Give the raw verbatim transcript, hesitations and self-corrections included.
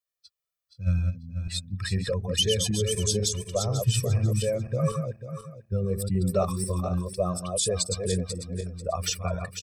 Uh, die begint ook om zes uur, van zes tot twaalf is voor hem een werkdag. Dan heeft hij een dag van twaalf tot zes, daar plant hij de afspraak.